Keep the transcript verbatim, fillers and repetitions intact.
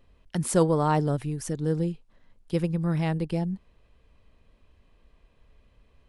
"And so will I love you," said Lily, giving him her hand again.